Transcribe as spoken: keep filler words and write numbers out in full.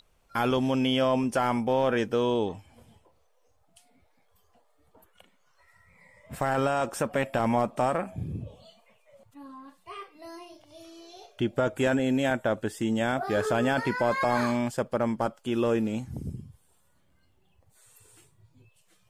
aluminium campur itu. Velg sepeda motor. Di bagian ini ada besinya, biasanya dipotong seperempat kilo ini.